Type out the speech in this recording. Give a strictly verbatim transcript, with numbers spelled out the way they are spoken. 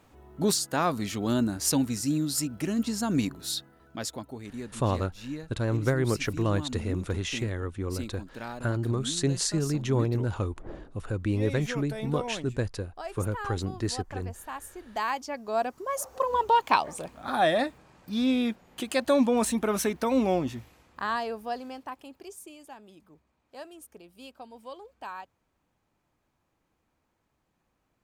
Gustavo e Joana são vizinhos e grandes amigos. Father, that I am very much obliged to him for his share of your letter, and most sincerely join in the hope of her being eventually much the better for her present discipline. Vou atravessar a cidade agora, mas por uma boa causa. Ah, é? E o que, que é tão bom assim para você ir tão longe? Ah, eu vou alimentar quem precisa, amigo. Eu me inscrevi como voluntário.